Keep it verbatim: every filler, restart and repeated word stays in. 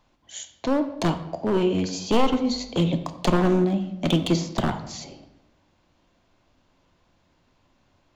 Что такое сервис электронной регистрации?